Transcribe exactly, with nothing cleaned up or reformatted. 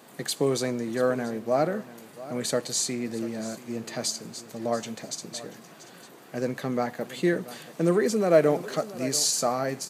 exposing the urinary bladder, and we start to see the, uh, the intestines, the large intestines here. I then come back up here, and the reason that I don't cut these sides